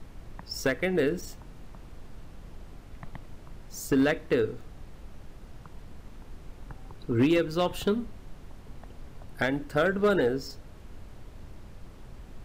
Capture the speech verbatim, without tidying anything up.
Second is selective reabsorption, and third one is